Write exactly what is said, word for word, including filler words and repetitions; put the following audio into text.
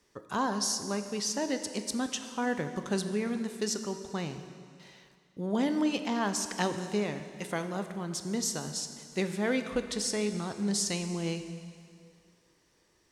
For us, like we said, it's it's much harder because we're in the physical plane. When we ask out there if our loved ones miss us, they're very quick to say not in the same way